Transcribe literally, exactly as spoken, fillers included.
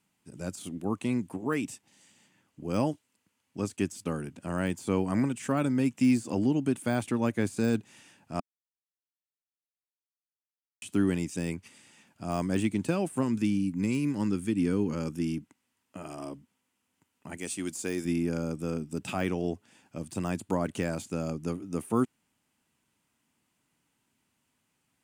That's working great. Well, let's get started. All right, so I'm going to try to make these a little bit faster, like I said, uh, through anything. Um, as you can tell from the name on the video, uh, the uh, I guess you would say the uh, the the title of tonight's broadcast, uh, the the first